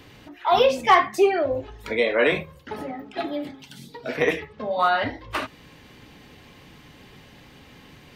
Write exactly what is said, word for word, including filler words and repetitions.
I just got two. Okay, ready? Yeah, thank you. Okay. One.